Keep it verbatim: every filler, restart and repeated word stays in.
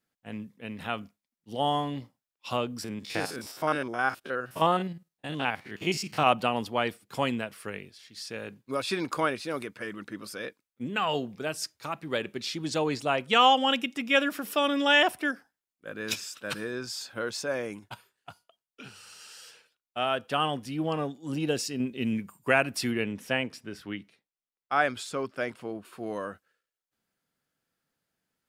and and have long hugs and chats. Just fun and laughter. Fun and laughter. Casey Cobb, Donald's wife, coined that phrase. She said, well, she didn't coin it. She don't get paid when people say it. No, but that's copyrighted. But she was always like, y'all want to get together for fun and laughter? That is, that is her saying. uh, Donald, do you want to lead us in, in gratitude and thanks this week? I am so thankful for